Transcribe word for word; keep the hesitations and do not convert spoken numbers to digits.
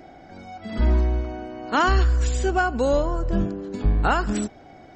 Ах, свобода, ах,